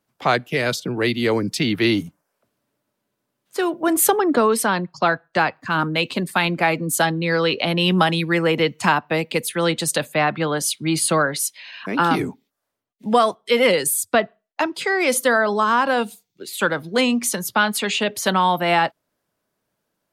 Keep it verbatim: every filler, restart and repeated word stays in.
podcast and radio and T V. So when someone goes on Clark dot com, they can find guidance on nearly any money-related topic. It's really just a fabulous resource. Thank um, you. Well, it is. But I'm curious, there are a lot of sort of links and sponsorships and all that.